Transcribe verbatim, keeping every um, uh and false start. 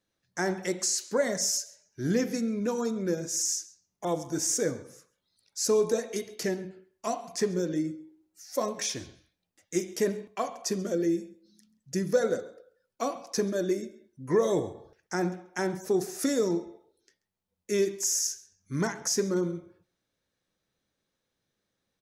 and express living knowingness of the self so that it can optimally function. It can optimally develop, optimally grow, and, and fulfill its maximum